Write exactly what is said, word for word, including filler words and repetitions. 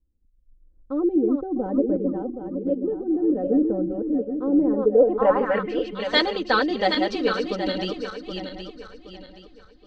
ఆమె ఎంతో బాధపడిందా. యజ్ఞగుండం రగులుతోంది. ఆమె అందులో తనని తాను దహించి వేసుకుంటుంది.